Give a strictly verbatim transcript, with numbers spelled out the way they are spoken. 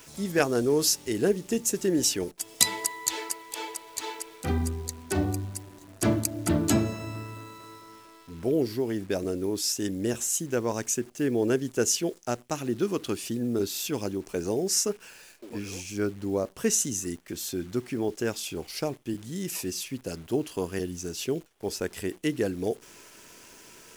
Yves Bernanos est l'invité de cette émission. Bonjour Yves Bernanos et merci d'avoir accepté mon invitation à parler de votre film sur Radio Présence. Je dois préciser que ce documentaire sur Charles Péguy fait suite à d'autres réalisations consacrées également